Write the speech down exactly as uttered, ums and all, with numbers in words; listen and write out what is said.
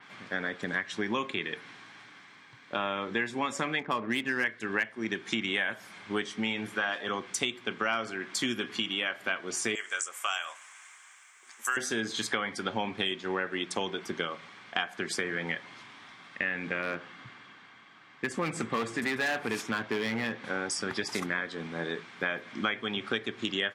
and I can actually locate it. Uh, there's one something called redirect directly to P D F, which means that it'll take the browser to the P D F that was saved as a file, versus just going to the home page or wherever you told it to go after saving it. And uh, this one's supposed to do that, but it's not doing it. Uh, so just imagine that it that like when you click a P D F